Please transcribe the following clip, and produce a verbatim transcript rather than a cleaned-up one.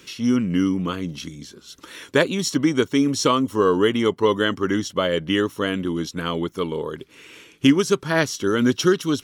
You Knew My Jesus. That used to be the theme song for a radio program produced by a dear friend who is now with the Lord. He was a pastor, and the church was